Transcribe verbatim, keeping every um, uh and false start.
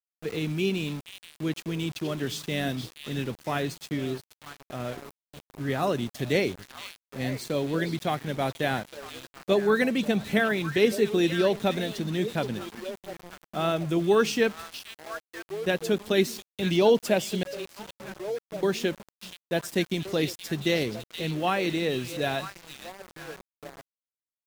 a meaning which we need to understand, and it applies to uh, reality today. And so we're going to be talking about that. But we're going to be comparing basically the Old Covenant to the New Covenant. Um, the worship that took place in the Old Testament, worship that's taking place today, and why it is that